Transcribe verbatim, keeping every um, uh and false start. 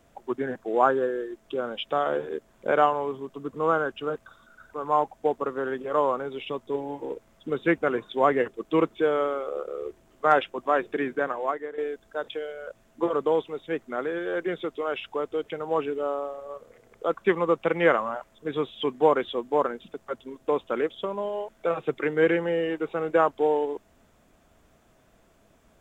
години по лагери и такива неща. И, е, реално от обикновения човек сме малко по-привилегировани, защото сме свикнали с лагери по Турция, знаеш, по двайсет-трийсет дена лагери, така че горе-долу сме свикнали. Единственото нещо, което е, че не може да активно да тренираме. В смисъл с отбори, с отборниците, което доста липсва, но трябва да се примирим и да се надявам по